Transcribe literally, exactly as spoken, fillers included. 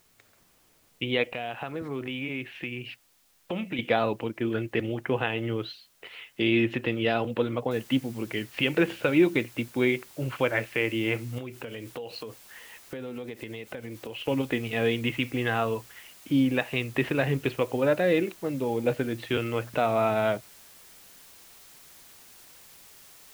Y acá James Rodríguez es complicado porque durante muchos años eh, se tenía un problema con el tipo, porque siempre se ha sabido que el tipo es un fuera de serie, es muy talentoso, pero lo que tiene de talentoso lo tenía de indisciplinado y la gente se las empezó a cobrar a él cuando la selección no estaba